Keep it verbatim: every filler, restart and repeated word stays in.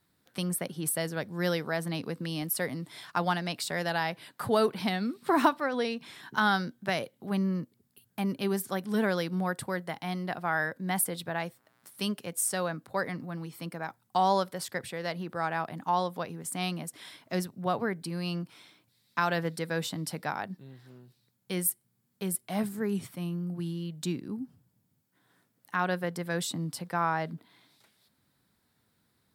things that he says like really resonate with me, and certain, I want to make sure that I quote him properly. Um, but when, and it was like literally more toward the end of our message, but I think it's so important when we think about all of the scripture that he brought out and all of what he was saying is, is what we're doing out of a devotion to God mm-hmm. is, is everything we do out of a devotion to God